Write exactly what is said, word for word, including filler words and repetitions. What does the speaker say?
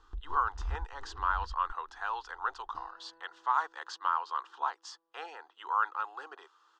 You earn ten x miles on hotels and rental cars, and five x miles on flights, and you earn unlimited